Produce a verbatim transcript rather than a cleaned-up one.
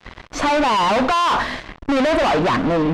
ใช่แล้วก็มีเรื่องจะบอกอีกอย่างหนึ่ง